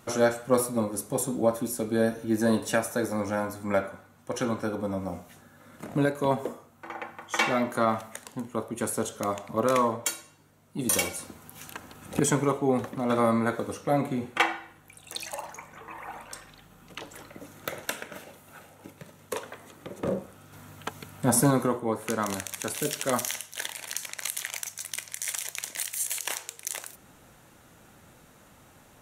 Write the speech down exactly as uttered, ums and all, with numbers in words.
że w prosty, nowy sposób ułatwić sobie jedzenie ciastek, zanurzając w mleko. Potrzebne do tego będą nam mleko, szklanka, w tym przypadku ciasteczka Oreo i widelec. W pierwszym kroku nalewamy mleko do szklanki. W następnym kroku otwieramy ciasteczka.